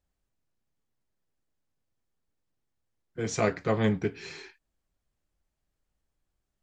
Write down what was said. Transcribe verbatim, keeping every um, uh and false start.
Exactamente.